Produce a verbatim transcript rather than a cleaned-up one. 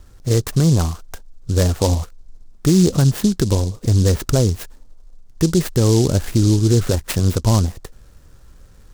It may not, therefore, be unsuitable in this place to bestow a few reflections upon it.